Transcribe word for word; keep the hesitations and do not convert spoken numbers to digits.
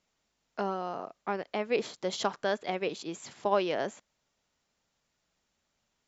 uh on average the shortest average is four years